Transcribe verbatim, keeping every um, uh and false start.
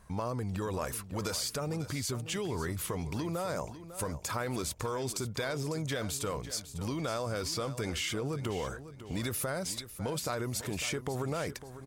Mom in your life with a stunning piece of jewelry from Blue Nile. From timeless pearls to dazzling gemstones, Blue Nile has something she'll adore. Need it fast? Most items can ship overnight.